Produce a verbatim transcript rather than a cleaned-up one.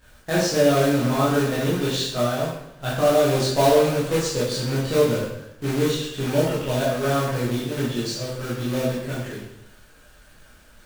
As they are in the modern and English style, I thought I was following the footsteps of Matilda, who wished to multiply around her the images of her beloved country.